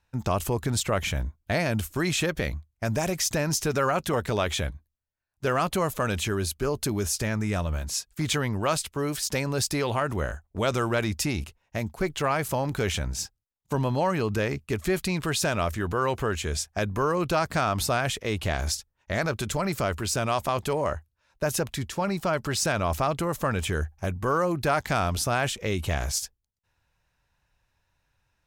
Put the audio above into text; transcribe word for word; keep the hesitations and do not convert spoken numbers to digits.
and thoughtful construction, and free shipping, and that extends to their outdoor collection. Their outdoor furniture is built to withstand the elements, featuring rust-proof stainless steel hardware, weather-ready teak, and quick-dry foam cushions. For Memorial Day, get fifteen percent off your Burrow purchase at burrow.com slash ACAST and up to twenty-five percent off outdoor. That's up to twenty-five percent off outdoor furniture at burrow.com slash ACAST.